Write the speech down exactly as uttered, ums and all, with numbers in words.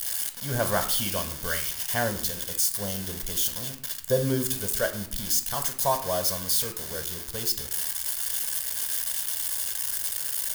"You have Rakheed on the brain," Harrington exclaimed impatiently, then moved the threatened piece counterclockwise on the circle where he had placed it.